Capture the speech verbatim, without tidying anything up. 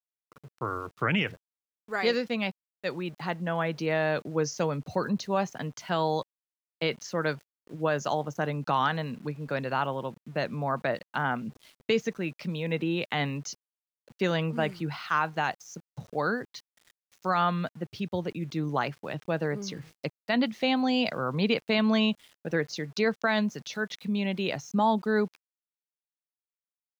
for for any of it. Right. The other thing I think that we had no idea was so important to us until it sort of was all of a sudden gone, and we can go into that a little bit more, but um, basically community and feeling mm. like you have that support from the people that you do life with, whether it's mm. your extended family or immediate family, whether it's your dear friends, a church community, a small group.